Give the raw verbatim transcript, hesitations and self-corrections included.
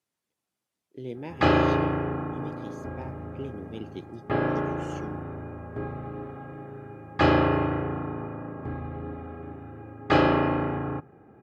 Les maraîchers ne maîtrisent pas les nouvelles techniques de production.